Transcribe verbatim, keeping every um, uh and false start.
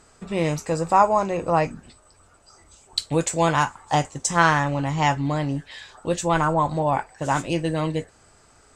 Depends, because if I wanted, like, which one I, at the time when I have money, which one I want more, because I'm either going to get